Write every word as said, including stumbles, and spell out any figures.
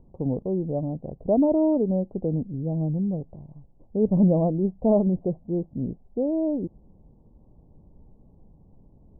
금으로 유명하죠. 드라마로 리메이크되는 이 영화는 뭘까요? 일 번 영화 미스터 미세스 스미스,